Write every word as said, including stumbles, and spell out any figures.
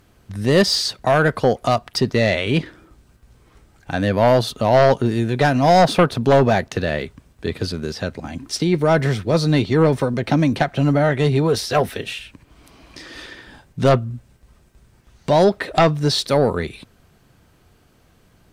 this article up today, and they've all, all they've gotten all sorts of blowback today because of this headline. Steve Rogers wasn't a hero for becoming Captain America. He was selfish. The bulk of the story